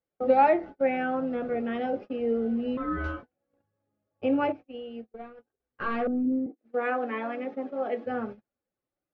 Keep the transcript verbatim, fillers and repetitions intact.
Garage Brown, number nine oh two, New York, N Y C, brown eyeliner, brow and eyeliner pencil. It's um